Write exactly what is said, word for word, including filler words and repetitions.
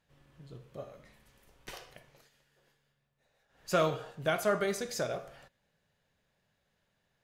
There's a bug. Okay. So that's our basic setup.